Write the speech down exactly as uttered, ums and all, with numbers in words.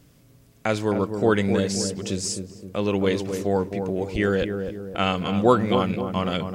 as we're recording this, which is a little ways before people will hear it, um, I'm working on, on a